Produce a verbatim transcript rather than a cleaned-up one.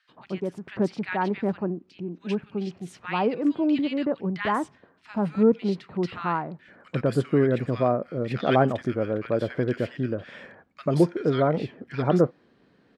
Und jetzt ist plötzlich gar nicht mehr von den ursprünglichen zwei Impfungen die Rede und das verwirrt mich total. Und da bist du ja nicht, aber, äh, nicht allein auf dieser Welt, weil das verwirrt ja viele. Man muss äh, sagen, ich, wir haben das